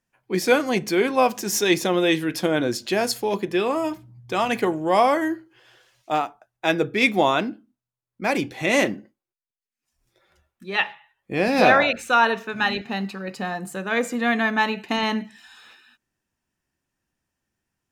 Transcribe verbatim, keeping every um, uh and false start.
We certainly do love to see some of these returners. Jazz Forcadilla, Danica Rowe, uh, and the big one, Maddie Penn. Yeah. Yeah. Very excited for Maddie Penn to return. So those who don't know Maddie Penn,